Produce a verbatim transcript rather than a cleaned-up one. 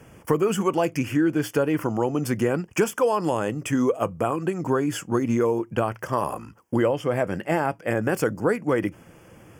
For those who would like to hear this study from Romans again, just go online to abounding grace radio dot com. We also have an app, and that's a great way to